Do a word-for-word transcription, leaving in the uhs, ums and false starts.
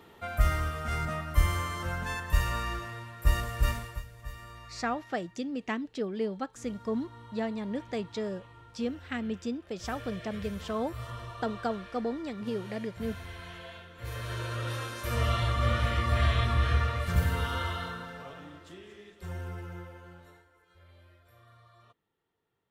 sáu phẩy chín mươi tám triệu liều vaccine cúm do nhà nước tài trợ, chiếm hai mươi chín phẩy sáu phần trăm dân số. Tổng cộng có bốn nhãn hiệu đã được nêu.